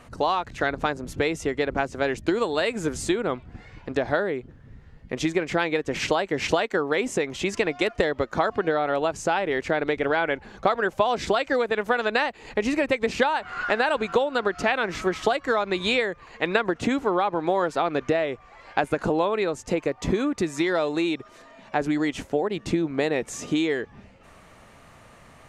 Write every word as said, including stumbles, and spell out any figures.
clock, trying to find some space here, getting past defenders through the legs of Sunam into Hurry. And she's going to try and get it to Schleicher. Schleicher racing. She's going to get there, but Carpenter on her left side here trying to make it around. And Carpenter falls. Schleicher with it in front of the net. And she's going to take the shot. And that'll be goal number ten on, for Schleicher on the year. And number two for Robert Morris on the day, as the Colonials take a two to zero lead as we reach forty-two minutes here